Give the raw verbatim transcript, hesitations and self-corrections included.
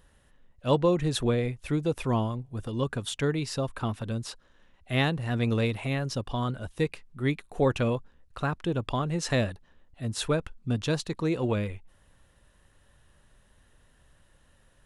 elbowed his way through the throng with a look of sturdy self-confidence, and, having laid hands upon a thick Greek quarto, clapped it upon his head, and swept majestically away.